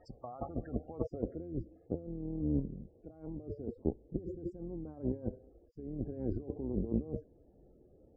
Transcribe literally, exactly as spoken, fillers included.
spate că poți să crezi în Traian Băsescu. Este să nu meargă să intre în jocul lui Dodon